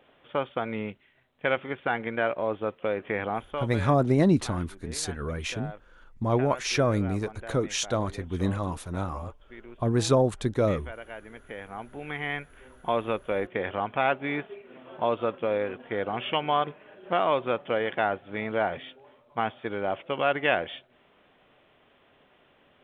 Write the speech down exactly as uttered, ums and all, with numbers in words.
Having hardly any time for consideration, my watch showing me that the coach started within half an hour, I resolved to go.